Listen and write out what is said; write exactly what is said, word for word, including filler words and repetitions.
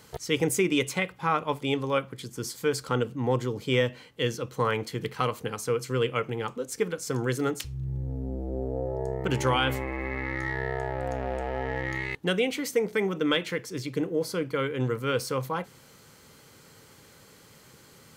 So you can see the attack part of the envelope, which is this first kind of module here, is applying to the cutoff now. So it's really opening up. Let's give it some resonance, bit of drive. Now the interesting thing with the Matrix is you can also go in reverse. So if I